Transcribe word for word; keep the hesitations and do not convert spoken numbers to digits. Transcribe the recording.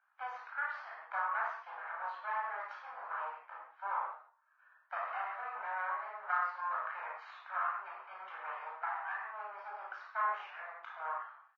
This person, though muscular, was rather attenuated than full, but every nerve and muscle appeared strung and indurated by unlimited exposure and toil.